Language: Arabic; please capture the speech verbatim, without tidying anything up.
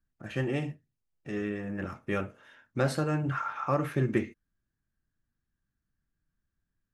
عشان إيه؟ آه نلعب، يلا. مثلا حرف الب.